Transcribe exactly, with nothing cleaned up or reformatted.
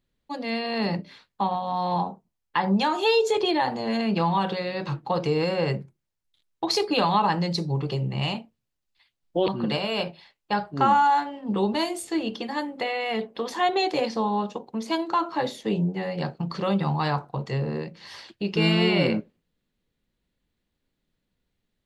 는 어, 안녕 헤이즐이라는 영화를 봤거든. 혹시 그 영화 봤는지 모르겠네. 어, 어, 음, 그래. 음, 약간 로맨스이긴 한데 또 삶에 대해서 조금 생각할 수 있는 약간 그런 영화였거든. 음, 이게